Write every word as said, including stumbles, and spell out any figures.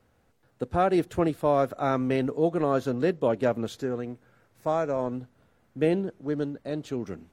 The party of twenty-five armed men, organised and led by Governor Stirling, fired on men, women and children.